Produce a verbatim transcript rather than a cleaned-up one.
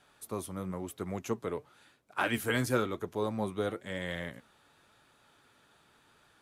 Estados Unidos me guste mucho, pero a diferencia de lo que podemos ver eh,